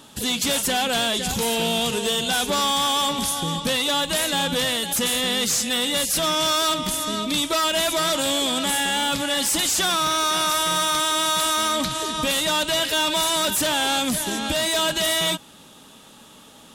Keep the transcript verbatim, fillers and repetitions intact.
دیگه ترک خورده لبام به یاد لب تشنه تو میباره بارون ابر چشام به یاد غماتم به یاد